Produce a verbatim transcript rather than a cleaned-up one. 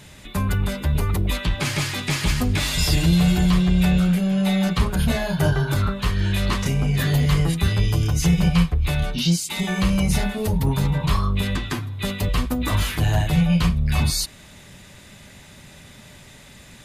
Juste des amours enflammés.